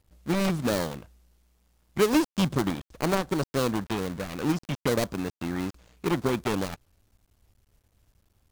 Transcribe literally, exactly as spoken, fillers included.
we've known. But at least he produced. I'm not going to slander Jaylen Brown. At least he showed up in this series. He had a great game last.